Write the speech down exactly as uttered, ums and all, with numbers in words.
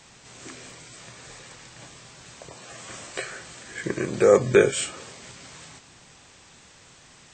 Just gonna dub this.